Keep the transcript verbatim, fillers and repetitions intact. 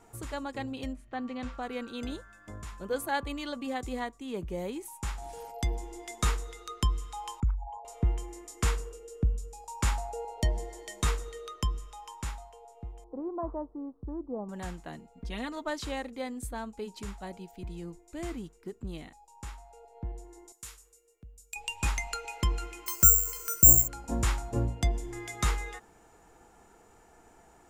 suka makan mie instan dengan varian ini? Untuk saat ini lebih hati-hati ya guys. Terima kasih sudah menonton. Jangan lupa share dan sampai jumpa di video berikutnya.